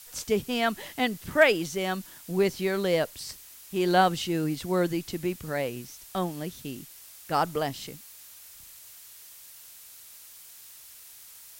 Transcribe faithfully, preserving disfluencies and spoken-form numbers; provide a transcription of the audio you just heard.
to him and praise him with your lips. He loves you. He's worthy to be praised. Only he. God bless you.